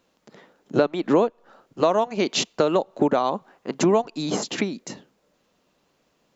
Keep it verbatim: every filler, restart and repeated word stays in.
Lermit Road Lorong H Telok Kurau and Jurong East Street